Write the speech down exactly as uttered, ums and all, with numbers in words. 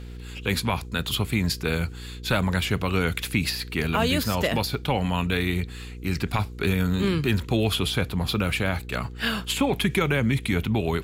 längs vattnet, och så finns det så här man kan köpa rökt fisk eller ja, just det. Bara tar man det i, i lite papper, i en, mm. en påse och sätter man så där och käkar. Så tycker jag det är mycket i Göteborg.